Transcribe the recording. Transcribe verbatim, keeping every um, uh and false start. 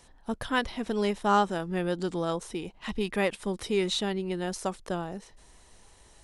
"Our kind Heavenly Father," murmured little Elsie, happy, grateful tears shining in her soft eyes.